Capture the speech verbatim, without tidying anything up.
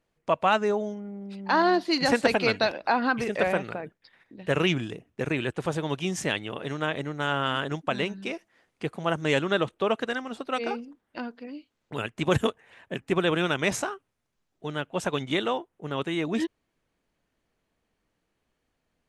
papá de un Ah, sí, ya Vicente sé que... Fernández. ta- Ajá, vi- Vicente eh, Fernández. exacto. Ya. Terrible, terrible. Esto fue hace como quince años, en una, en una, en un Ah, palenque, que es como las medialunas de los toros que tenemos nosotros acá. ok, ok. Bueno, el tipo, le- el tipo le ponía una mesa, una cosa con hielo, una botella de whisky